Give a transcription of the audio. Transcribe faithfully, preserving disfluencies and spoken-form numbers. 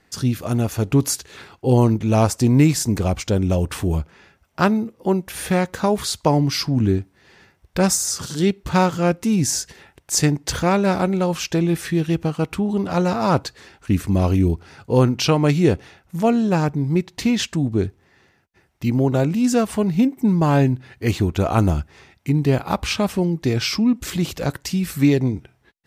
rief Anna verdutzt und las den nächsten Grabstein laut vor. An- und Verkaufsbaumschule. Das Reparadies. Zentrale Anlaufstelle für Reparaturen aller Art, rief Mario. Und schau mal hier, Wollladen mit Teestube. Die Mona Lisa von hinten malen, echote Anna. In der Abschaffung der Schulpflicht aktiv werden.